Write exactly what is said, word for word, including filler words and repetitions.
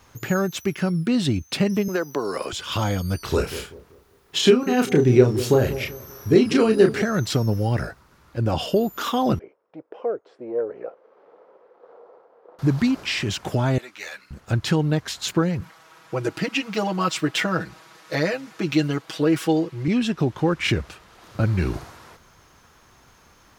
Parents become busy tending their burrows high on the cliff. Soon after the young fledge, they join their parents on the water, and the whole colony departs the area. The beach is quiet again until next spring, when the pigeon guillemots return and begin their playful musical courtship anew.